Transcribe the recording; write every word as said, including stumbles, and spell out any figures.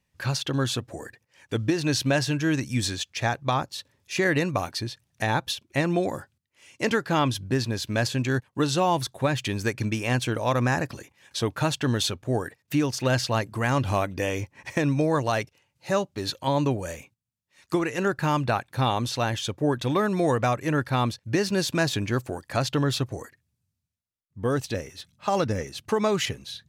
Customer support, the business messenger that uses chatbots, shared inboxes, apps, and more. Intercom's Business Messenger resolves questions that can be answered automatically, so customer support feels less like Groundhog Day and more like help is on the way. Go to intercom.com slash support to learn more about Intercom's Business Messenger for customer support. Birthdays, holidays, promotions.